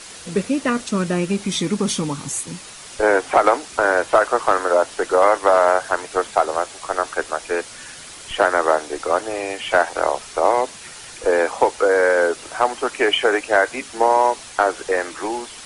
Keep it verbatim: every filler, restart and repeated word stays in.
بخیر، در چهار دقیقه پیش رو با شما هستیم. سلام سرکار خانم رستگار و همینطور سلامت میکنم خدمت شنوندگان شهر آفتاب. خب همونطور که اشاره کردید ما از امروز